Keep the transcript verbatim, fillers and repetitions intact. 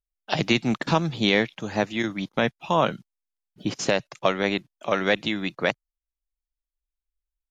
"I didn't come here to have you read my palm," he said, already already regretful.